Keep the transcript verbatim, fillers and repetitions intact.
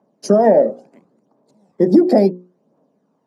trash. If you can't